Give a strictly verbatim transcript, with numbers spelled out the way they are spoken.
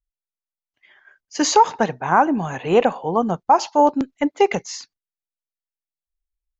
Se socht by de balie mei in reade holle nei paspoarten en tickets.